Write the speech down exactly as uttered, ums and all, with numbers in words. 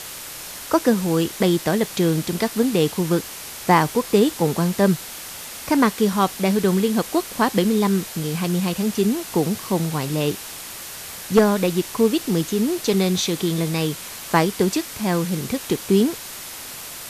có cơ hội bày tỏ lập trường trong các vấn đề khu vực và quốc tế cùng quan tâm. Khai mạc kỳ họp Đại hội đồng Liên Hợp Quốc khóa bảy mươi lăm ngày hai mươi hai tháng chín cũng không ngoại lệ. Do đại dịch covid mười chín cho nên sự kiện lần này phải tổ chức theo hình thức trực tuyến.